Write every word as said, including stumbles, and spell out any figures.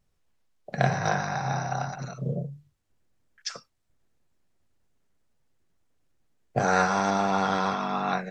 ああ、もう、ちょっと、あ